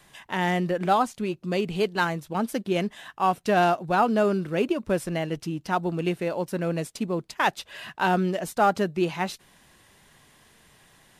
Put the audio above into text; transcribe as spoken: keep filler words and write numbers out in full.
and last week made headlines once again after well-known radio personality Thabo Molefe, also known as Thibo Touch, um, started the hashtag